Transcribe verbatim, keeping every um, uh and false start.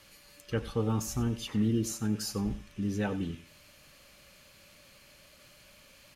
quatre-vingt-cinq mille cinq cents Les Herbiers